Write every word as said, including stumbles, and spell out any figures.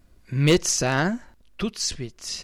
médecin tout de suite.